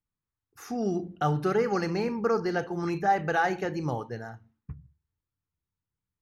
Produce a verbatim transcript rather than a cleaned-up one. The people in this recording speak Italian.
Fu autorevole membro della comunità ebraica di Modena.